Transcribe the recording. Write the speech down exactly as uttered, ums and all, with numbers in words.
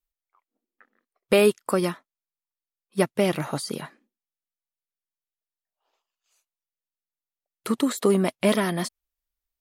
Peikkoja ja perhosia. Tutustuimme eräänä